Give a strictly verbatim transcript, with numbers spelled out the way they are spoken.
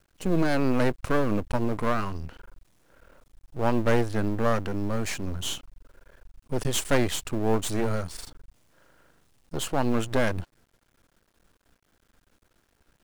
Two men lay prone upon the ground, one bathed in blood and motionless, with his face towards the earth. This one was dead.